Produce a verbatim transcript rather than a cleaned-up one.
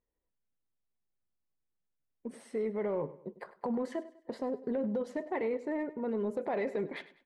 Sí, pero ¿cómo se, o sea, los dos se parecen? Bueno, no se parecen,